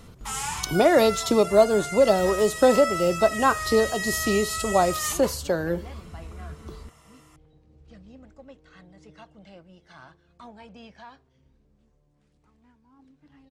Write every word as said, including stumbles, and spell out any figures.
Marriage to a brother's widow is prohibited, but not to a deceased wife's sister.